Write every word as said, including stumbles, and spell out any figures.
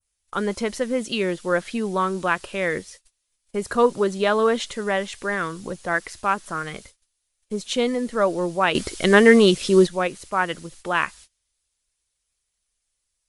On the tips of his ears were a few long black hairs. His coat was yellowish to reddish-brown, with dark spots on it. His chin and throat were white, and underneath he was white spotted with black.